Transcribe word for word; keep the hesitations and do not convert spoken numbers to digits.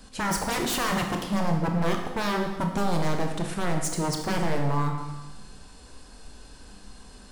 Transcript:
She was quite sure that the canon would not quarrel with the dean out of deference to his brother-in-law.